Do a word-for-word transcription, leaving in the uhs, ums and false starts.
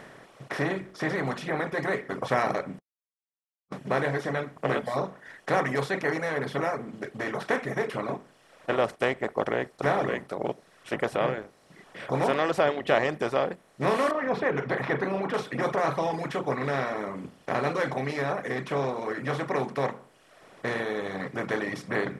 Sí, sí, sí, muchísima gente cree. O sea, varias veces me han Los, comentado. Claro, yo sé que viene de Venezuela, de, de Los Teques, de hecho, ¿no? de los teques, correcto, Claro. correcto. Oh, sí que sabes. Eso ¿Cómo? no lo sabe mucha gente, ¿sabes? No, no, no, yo sé, es que tengo muchos, yo he trabajado mucho con una, hablando de comida, he hecho, yo soy productor eh, de, televis- de